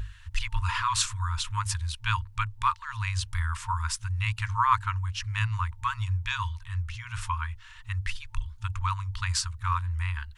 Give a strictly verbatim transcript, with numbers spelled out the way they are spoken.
people the house for us once it is built, but Butler lays bare for us the naked rock on which men like Bunyan build and beautify, and people the dwelling place of God and man.